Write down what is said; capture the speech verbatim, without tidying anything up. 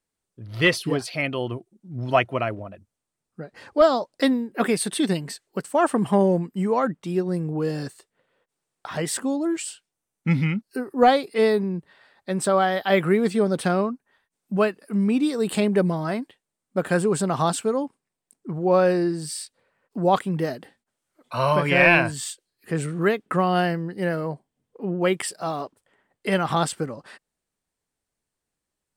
this yeah. was handled like what I wanted. Right. Well, and okay, so two things. With Far From Home, you are dealing with high schoolers, mm-hmm. right? And and so I, I agree with you on the tone. What immediately came to mind, because it was in a hospital, was Walking Dead. Oh, because, yeah. Because Rick Grimes, you know, wakes up in a hospital.